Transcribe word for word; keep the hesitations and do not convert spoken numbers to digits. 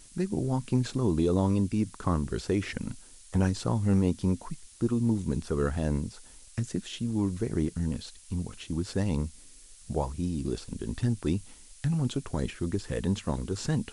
They were walking slowly along in deep conversation, and I saw her making quick little movements of her hands, as if she were very earnest in what she was saying, while he listened intently, and once or twice shook his head in strong dissent